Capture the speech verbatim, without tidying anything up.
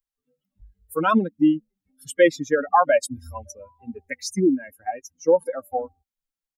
Voornamelijk die gespecialiseerde arbeidsmigranten in de textielnijverheid zorgden ervoor